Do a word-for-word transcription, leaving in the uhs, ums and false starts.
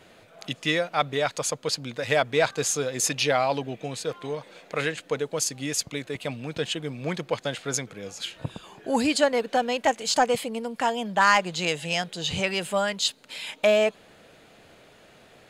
e ter aberto essa possibilidade, reaberto esse, esse diálogo com o setor para a gente poder conseguir esse pleito aí que é muito antigo e muito importante para as empresas. O Rio de Janeiro também tá, está definindo um calendário de eventos relevantes. É,